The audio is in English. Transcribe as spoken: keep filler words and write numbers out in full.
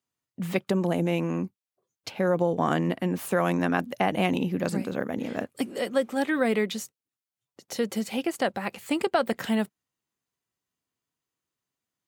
victim blaming, terrible one and throwing them at, at Annie, who doesn't right. deserve any of it. Like, like letter writer, just to, to take a step back, think about the kind of